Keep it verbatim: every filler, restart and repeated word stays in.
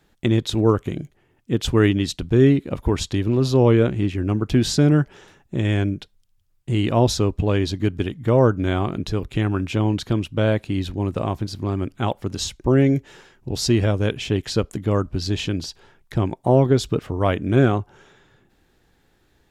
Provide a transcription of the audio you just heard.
and it's working. It's where he needs to be. Of course, Steven Lozoya, he's your number two center, and he also plays a good bit at guard now until Cameron Jones comes back. He's one of the offensive linemen out for the spring. We'll see how that shakes up the guard positions come August, but for right now,